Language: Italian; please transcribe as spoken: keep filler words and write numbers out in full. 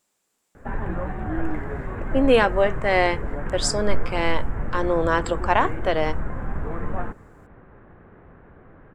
Quindi a volte persone che hanno un altro carattere